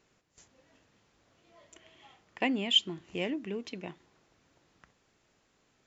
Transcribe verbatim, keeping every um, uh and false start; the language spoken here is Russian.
конечно я люблю тебя